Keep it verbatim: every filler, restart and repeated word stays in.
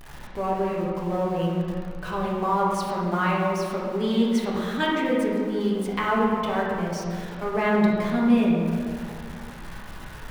Broadway were glowing, calling moths from miles, from leagues, from hundreds of leagues out of darkness around to come in.